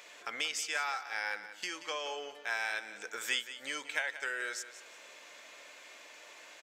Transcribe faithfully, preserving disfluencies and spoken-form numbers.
Amicia and Hugo and the new characters.